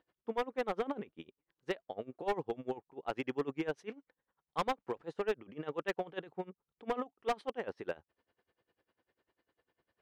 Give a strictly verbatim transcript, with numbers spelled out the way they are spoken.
তোমালোকে নাজানা নেকি যে অংকৰ হোমৱৰ্কটো আজি দিবলগীয়া আছিল? আমাক প্ৰফেচৰে দুদিন আগতে কওঁতে দেখোন তোমালোক ক্লাছতে আছিলা।